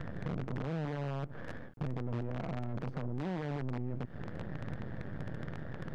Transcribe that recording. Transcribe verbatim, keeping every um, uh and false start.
de Colombia, de Colombia a Estados Unidos, de Bolivia